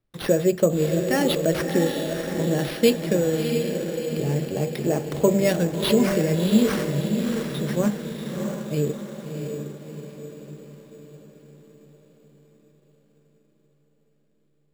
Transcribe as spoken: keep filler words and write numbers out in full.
tu avais comme héritage, parce qu'en Afrique, euh, la, la, la première religion, c'est l'animisme, tu vois. Et,